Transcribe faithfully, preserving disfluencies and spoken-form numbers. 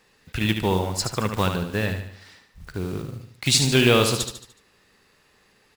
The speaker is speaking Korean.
빌립보 사건을 보았는데 그 귀신 들려서